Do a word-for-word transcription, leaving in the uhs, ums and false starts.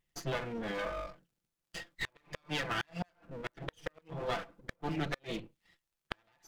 اصلا معاها ما تبقاش فاهم هو ده كله ده ليه،